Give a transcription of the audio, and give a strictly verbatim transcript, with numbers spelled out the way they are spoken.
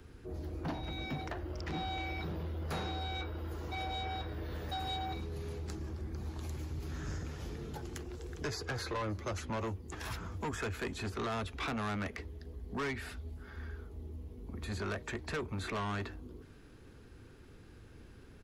This S-Line Plus model also features the large panoramic roof, which is electric tilt and slide,